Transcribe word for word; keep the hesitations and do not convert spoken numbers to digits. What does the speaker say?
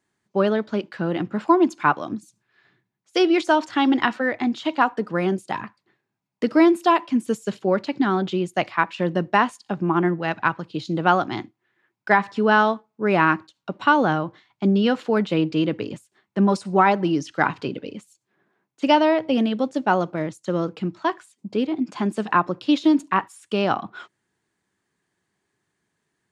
boilerplate code, and performance problems. Save yourself time and effort and check out the Grand Stack. The Grand Stack consists of four technologies that capture the best of modern web application development: GraphQL, React, Apollo, and N E O four j Database, the most widely used graph database. Together, they enable developers to build complex, data-intensive applications at scale.